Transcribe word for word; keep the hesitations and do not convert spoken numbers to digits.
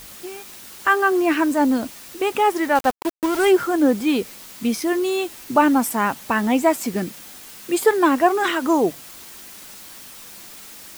आं आंनि हान्जानो बे गाज्रि रादाबखौ बोरै होनो दि बिसोरनि बानासआ बाङाइ जासिगोन? बिसोर नागारनो हागौ।